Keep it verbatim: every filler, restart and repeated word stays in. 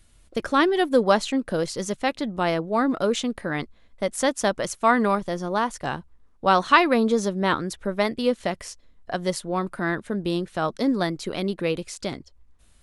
The climate of the western coast is affected by a warm ocean current that sets up as far north as Alaska, while high ranges of mountains prevent the effects of this warm current from being felt inland to any great extent.